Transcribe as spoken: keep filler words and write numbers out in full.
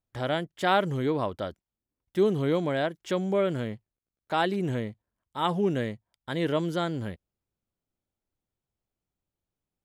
वाठारांत चार न्हंयो व्हांवतात. त्यो न्हंयो म्हळ्यार चंबळ न्हंय, काली न्हंय, आहू न्हंय आनी रमझान न्हंय.